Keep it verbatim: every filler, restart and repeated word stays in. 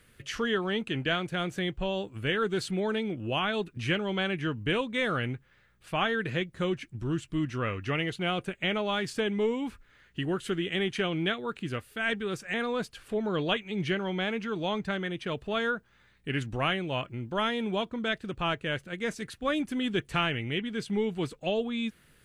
Tria Rink in downtown Saint Paul. There this morning, Wild general manager Bill Guerin fired head coach Bruce Boudreau. Joining us now to analyze said move, he works for the N H L Network. He's a fabulous analyst, former Lightning general manager, longtime N H L player. It is Brian Lawton. Brian, welcome back to the podcast. I guess explain to me the timing. Maybe this move was always